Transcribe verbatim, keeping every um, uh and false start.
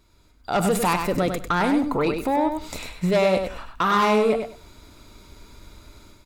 of the fact that, like, I'm grateful that I